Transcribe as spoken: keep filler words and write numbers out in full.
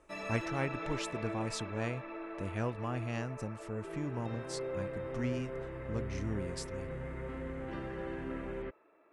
I tried to push the device away. They held my hands, and for a few moments I could breathe luxuriously.